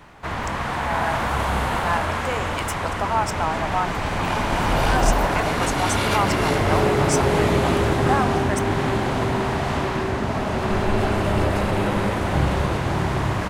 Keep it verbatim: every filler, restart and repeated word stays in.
teinit, jotka haastaa ja vaan myös erikoismaisesti haastaa niitä olemassa. Tämä on mun mielestä